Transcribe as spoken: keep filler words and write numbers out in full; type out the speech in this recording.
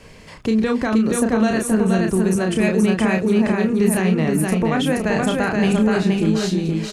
Kingdom Come se podle recenzentů vyznačuje unikátním herním designem, co považujete za ta nejdůležitější?